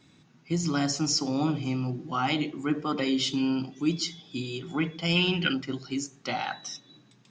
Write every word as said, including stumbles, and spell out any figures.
His lessons won him a wide reputation which he retained until his death.